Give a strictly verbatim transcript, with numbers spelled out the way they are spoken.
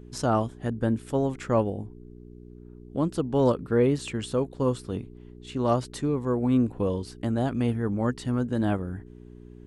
the South had been full of trouble. Once a bullet grazed her so closely she lost two of her wing quills, and that made her more timid than ever.